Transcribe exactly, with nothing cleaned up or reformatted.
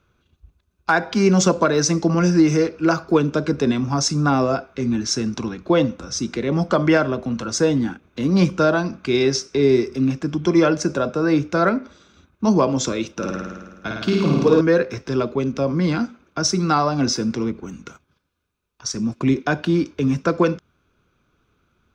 Aquí nos aparecen, como les dije, las cuentas que tenemos asignadas en el centro de cuentas. Si queremos cambiar la contraseña en Instagram, que es eh, en este tutorial se trata de Instagram, nos vamos a Instagram. Aquí, como pueden ver, esta es la cuenta mía asignada en el centro de cuentas. Hacemos clic aquí en esta cuenta.